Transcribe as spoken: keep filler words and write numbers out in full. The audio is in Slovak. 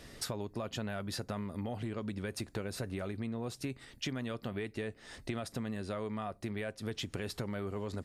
svalu utlačené, aby sa tam mohli robiť veci, ktoré sa diali v minulosti. Čím menej o tom viete, tým vás to menej zaujíma a tým viac, väčší priestor majú rôzne